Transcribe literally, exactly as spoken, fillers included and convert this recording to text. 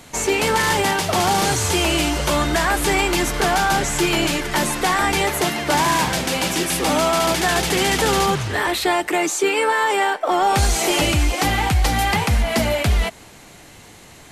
Силая осень, у нас и не спросит, останется в памяти, словно ты тут. Наша красивая осень.